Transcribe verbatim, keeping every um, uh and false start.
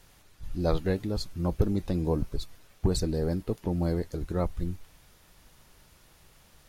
Las reglas no permiten golpes, pues el evento promueve el grappling.